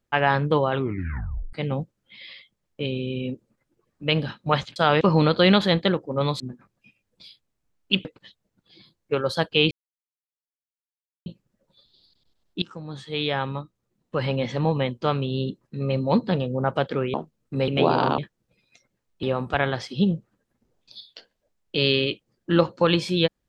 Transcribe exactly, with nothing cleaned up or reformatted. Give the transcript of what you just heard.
pagando o algo que no. Eh, venga, muestra, ¿sabes? Pues uno todo inocente, lo que uno no sabe. Y pues yo lo saqué y, y ¿cómo se llama? Pues en ese momento a mí me montan en una patrulla, me, me llevan, Wow. llevan para la Sijín. Eh, los policías